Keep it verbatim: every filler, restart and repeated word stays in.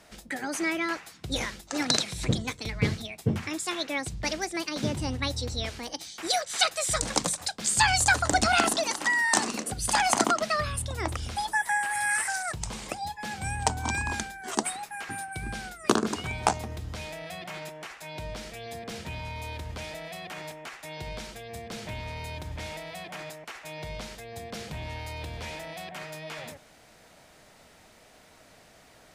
Girls' night out? Yeah, we don't need your freaking nothing around here. I'm sorry, girls, but it was my idea to invite you here, but you set this up! Stop starting stuff up without asking us! Ah! Stop starting stuff up without asking us! Leave them